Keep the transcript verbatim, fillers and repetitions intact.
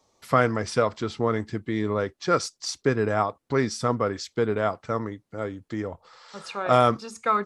find myself just wanting to be like, just spit it out. Please, somebody spit it out. Tell me how you feel. That's right. Um, just go